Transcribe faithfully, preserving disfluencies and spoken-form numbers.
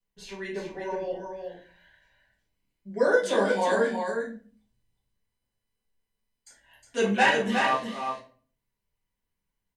to read the world. Words are hard. hard. The method.